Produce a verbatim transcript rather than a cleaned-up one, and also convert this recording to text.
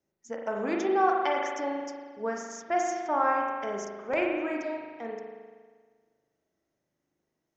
The original extent was specified as Great Britain and